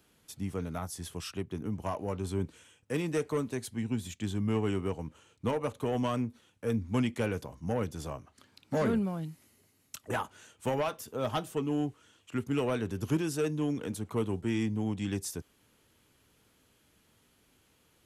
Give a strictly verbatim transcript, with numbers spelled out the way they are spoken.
die von den Nazis verschleppt den umgebracht worden sind. Und in der Kontext begrüße ich diese Möhre wiederum Norbert Kormann und Monika Letter. Moin zusammen. Moin. Moin, moin. Ja, vor was, äh, Hand von nu, ich glaube mittlerweile die dritte Sendung, und so K D B, nur die letzte.